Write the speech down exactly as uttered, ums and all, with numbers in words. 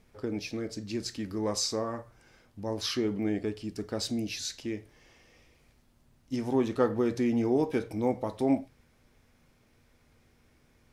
Когда начинаются детские голоса, волшебные какие-то, космические. И вроде как бы это и не опыт, но потом